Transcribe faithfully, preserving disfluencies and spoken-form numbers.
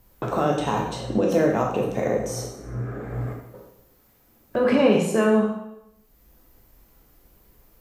contact with their adoptive parents. Okay, so